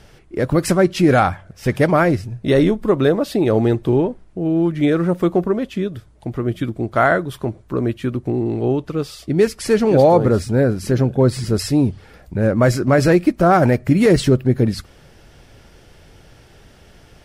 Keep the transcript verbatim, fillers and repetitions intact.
E como é que você vai tirar? Você quer mais, né? E aí o problema, assim, aumentou, o dinheiro já foi comprometido. Comprometido com cargos, comprometido com outras... E mesmo que sejam questões. Obras, né? Sejam coisas assim, né? Mas, mas aí que tá, né? Cria esse outro mecanismo.